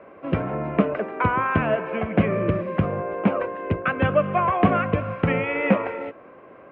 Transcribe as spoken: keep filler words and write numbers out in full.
as I do you. I never thought